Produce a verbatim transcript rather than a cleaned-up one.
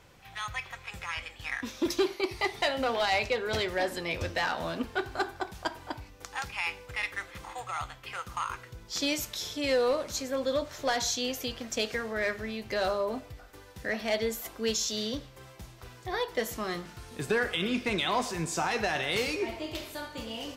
Smells like something died in here. I don't know why, I could really resonate with that one. Okay, we got a group of cool girls at two o'clock. She's cute. She's a little plushy, so you can take her wherever you go. Her head is squishy. I like this one. Is there anything else inside that egg? I think it's something angry.